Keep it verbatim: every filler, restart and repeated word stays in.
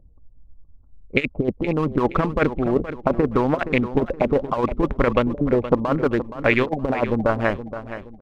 ਇਹ ਖੇਤੀ ਨੂੰ ਜੋਖਮ ਭਰਪੂਰ ਅਤੇ ਦੋਵਾਂ ਇਨਪੁਟ ਅਤੇ ਆਉਟਪੁੱਟ ਪ੍ਰਬੰਧਨ ਦੇ ਸੰਬੰਧ ਵਿੱਚ ਅਯੋਗ ਬਣਾ ਦਿੰਦਾ ਹੈ।